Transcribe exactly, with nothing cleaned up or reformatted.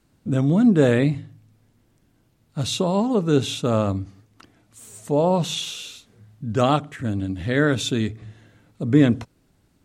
Then one day, I saw all of this um, false doctrine and heresy being